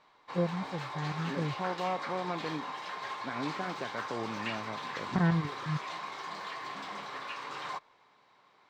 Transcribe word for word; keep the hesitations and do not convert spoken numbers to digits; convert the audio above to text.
เออน่าสนใจมากเลยชอบว่าเพราะว่ามันเป็นหนังที่สร้างจากการ์ตูนอย่างเงี้ยครับแบบใช่